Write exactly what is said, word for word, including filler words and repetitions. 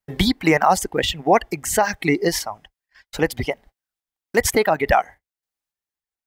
deeply and ask the question, what exactly is sound? So let's begin. Let's take our guitar.